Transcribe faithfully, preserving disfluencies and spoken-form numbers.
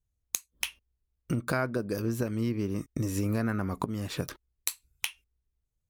nkaaga gabizamu ibiri nizingana na makumi ashatu.